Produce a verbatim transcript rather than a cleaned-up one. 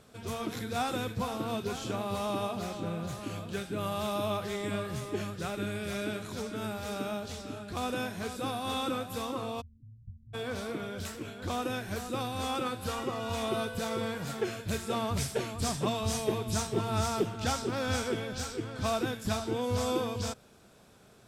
دختر پادشاه گداییه در خونش کار هزار تا کار هزار تا هزار تا تا کمه کار تموم